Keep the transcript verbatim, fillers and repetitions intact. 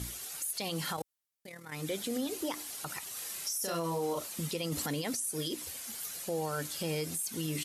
Staying healthy, clear-minded, you mean? Yeah. Okay. So getting plenty of sleep. For kids, we usually